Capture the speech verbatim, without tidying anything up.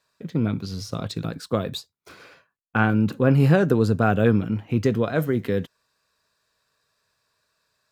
including members of society like scribes. And when he heard there was a bad omen, he did what every good